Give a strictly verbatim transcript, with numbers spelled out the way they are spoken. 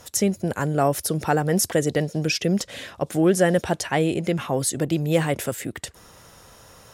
zehnten Anlauf zum Parlamentspräsidenten bestimmt, obwohl seine Partei in dem Haus über die Mehrheit verfügt.